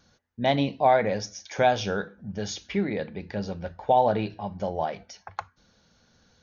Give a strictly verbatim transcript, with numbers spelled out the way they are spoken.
Many artists treasure this period because of the quality of the light.